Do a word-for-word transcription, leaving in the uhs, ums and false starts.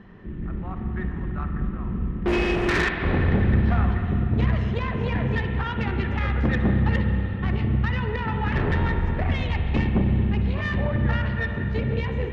I've lost visual of Doctor Stone. Yes, yes, yes, yes, copy, I'm detached. I, I, I don't know, I don't know, I'm spinning, I can't, I can't. Uh, G P S is